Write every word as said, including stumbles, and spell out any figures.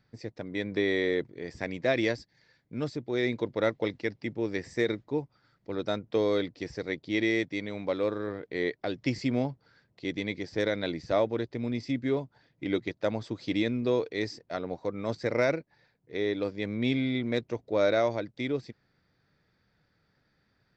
también de eh, sanitarias, no se puede incorporar cualquier tipo de cerco, por lo tanto el que se requiere tiene un valor eh, altísimo que tiene que ser analizado por este municipio, y lo que estamos sugiriendo es a lo mejor no cerrar eh, los diez mil metros cuadrados al tiro, sino